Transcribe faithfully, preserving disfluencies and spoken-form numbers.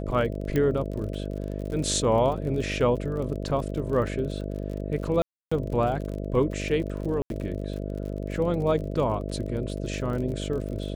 Pike peered upwards, and saw, in the shelter of a tuft of rushes, a collection of black, boat-shaped whirligigs, showing like dots against the shining surface.